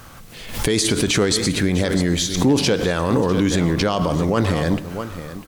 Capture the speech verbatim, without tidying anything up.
Faced with the choice between having your school shut down or losing your job on the one hand,